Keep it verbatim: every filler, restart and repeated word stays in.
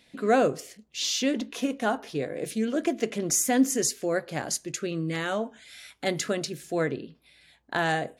Growth should kick up here. If you look at the consensus forecast between now and twenty forty, uh,